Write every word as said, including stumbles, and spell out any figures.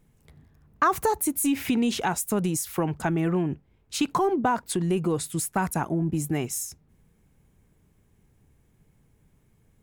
After Titi finish her studies from Cameroon, she come back to Lagos to start her own business.